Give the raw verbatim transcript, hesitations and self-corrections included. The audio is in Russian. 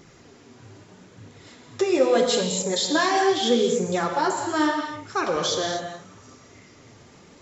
Ты очень смешная, жизнь не опасная, хорошая.